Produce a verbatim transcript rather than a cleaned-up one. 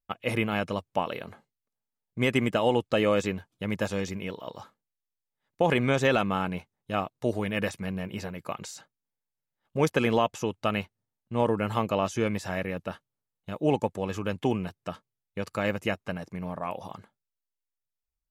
ehdin ajatella paljon. Mietin, mitä olutta joisin ja mitä söisin illalla. Pohdin myös elämääni ja puhuin edesmenneen isäni kanssa. Muistelin lapsuuttani, nuoruuden hankalaa syömishäiriötä ja ulkopuolisuuden tunnetta, jotka eivät jättäneet minua rauhaan.